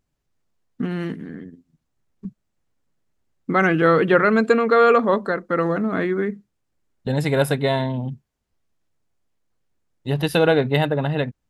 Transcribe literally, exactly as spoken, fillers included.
Mm, bueno, yo, yo realmente nunca veo los Oscars, pero bueno, ahí vi. Yo ni siquiera sé quién. Yo estoy seguro que aquí hay gente que no es director.